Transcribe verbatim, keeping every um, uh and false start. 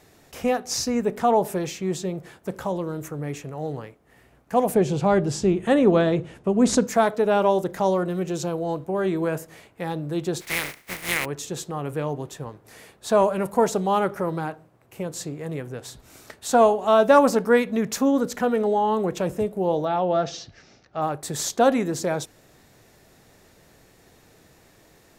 can't see the cuttlefish using the color information only. Cuttlefish is hard to see anyway, but we subtracted out all the color and images I won't bore you with, and they just, you know, it's just not available to them. So, and of course, a monochromat can't see any of this. So uh, that was a great new tool that's coming along, which I think will allow us uh, to study this aspect.